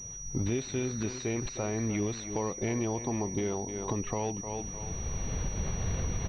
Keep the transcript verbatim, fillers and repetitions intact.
This is the same sign used for any automobile controlled